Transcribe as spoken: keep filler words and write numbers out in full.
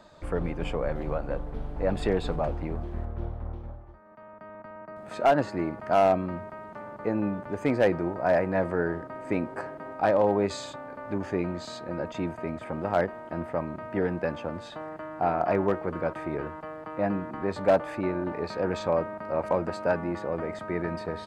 for me to show everyone that hey, I'm serious about you. Honestly, um, in the things I do, I, I never think. I always do things and achieve things from the heart and from pure intentions. Uh, I work with gut feel. And this gut feel is a result of all the studies, all the experiences